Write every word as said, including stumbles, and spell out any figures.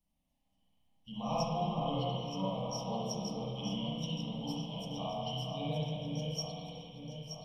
Die Marsprobe wurde später als Holzes und bis neunzehnhundertvierundsiebzig als grafisches Element eingesetzt.